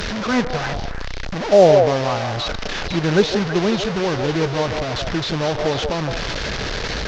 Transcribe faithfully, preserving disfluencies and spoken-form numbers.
and grandparent in all of our lives. You've been listening to the Wings of the Word radio broadcast. Please send all correspondence